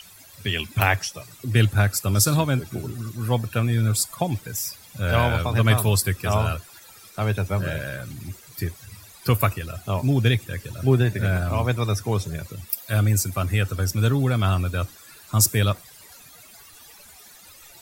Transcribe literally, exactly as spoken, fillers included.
Bill Paxton. Bill Paxton. Men sen har vi en Robert Downey juniors kompis. Ja, vad fan de är han? Två stycken ja. Så här. Jag vet inte vem det är. Eh, typ tuffa killar. Ja. Moderiktiga killar. Moderiktiga killar. Eh, ja, jag vet inte vad den skådespelaren heter. Jag minns inte vad han heter faktiskt. Men det roliga med han är det att han spelar